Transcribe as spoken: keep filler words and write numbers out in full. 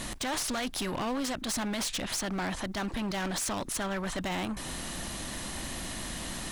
"Just like you, always up to some mischief," said Martha, dumping down a salt cellar with a bang.